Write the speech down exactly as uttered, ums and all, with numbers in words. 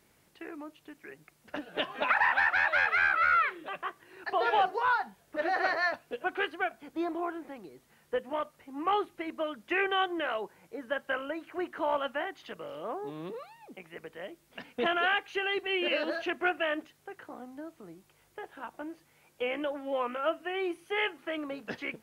Too much to drink. But what? What? But Christopher, the important thing is that what p most people do not know is that the leek we call a vegetable, mm? Exhibit A, can actually be used to prevent the kind of leak that happens in one of these sieve thingamajig